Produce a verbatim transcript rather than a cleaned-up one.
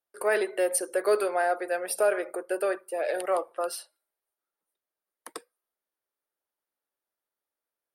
kvaliteetsete kodumajapidamistarvikute tootja Euroopas.